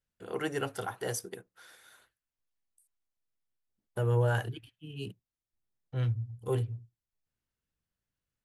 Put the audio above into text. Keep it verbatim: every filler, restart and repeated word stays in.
اوريدي ربط الاحداث وكده. طب هو ليكي. امم قولي.